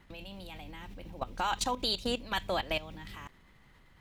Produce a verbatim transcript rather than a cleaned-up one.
ไม่ได้มีอะไรน่าเป็นห่วงก็โชคดีที่มาตรวจเร็วนะคะ